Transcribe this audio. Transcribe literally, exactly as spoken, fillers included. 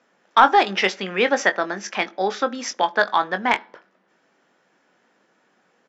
Other interesting river settlements can also be spotted on the map.